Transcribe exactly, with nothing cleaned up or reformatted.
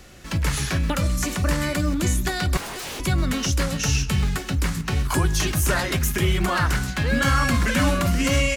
Против правил мы с тобой идем, ну что ж. Хочется экстрима нам в любви.